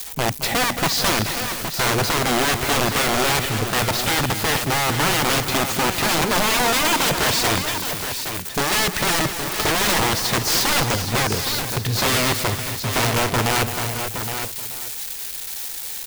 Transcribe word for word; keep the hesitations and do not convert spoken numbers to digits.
When ten percent uh, was under European domination, but by the start of the First World War in nineteen fourteen, it was only eleven percent. The European colonialists had seldom noticed the desire for development.